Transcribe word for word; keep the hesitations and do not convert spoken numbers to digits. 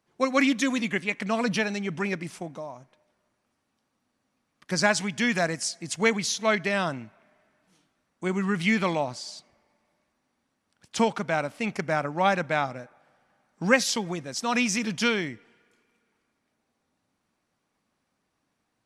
What, what do you do with your grief? You acknowledge it and then you bring it before God. Because as we do that, it's, it's where we slow down, where we review the loss. Talk about it, think about it, write about it, wrestle with it. It's not easy to do.